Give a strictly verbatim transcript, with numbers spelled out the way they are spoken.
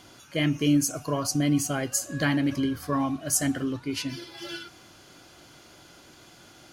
campaigns across many sites dynamically from a central location.